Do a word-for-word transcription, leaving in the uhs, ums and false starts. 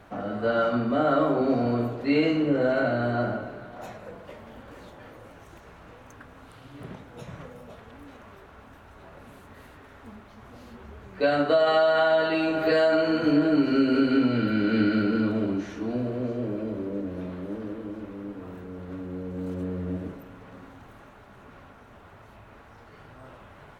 على موتها كذلك النشور